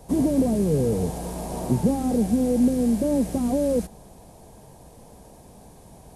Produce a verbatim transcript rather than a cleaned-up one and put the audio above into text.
Segundo aí, Jorge Mendonça, o